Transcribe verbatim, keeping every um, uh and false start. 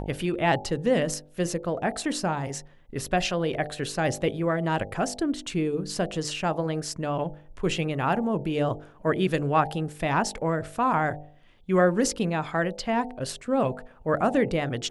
If you add to this physical exercise, especially exercise that you are not accustomed to, such as shoveling snow, pushing an automobile, or even walking fast or far, you are risking a heart attack, a stroke, or other damage